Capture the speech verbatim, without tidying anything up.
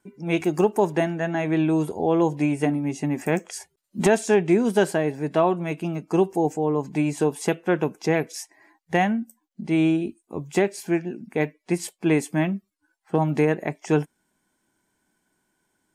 make a group of them, then I will lose all of these animation effects. Just reduce the size without making a group of all of these of separate objects. Then the objects will get displacement from their actual